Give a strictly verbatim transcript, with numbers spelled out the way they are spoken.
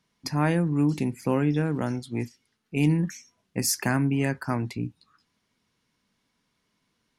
The entire route in Florida runs within Escambia County.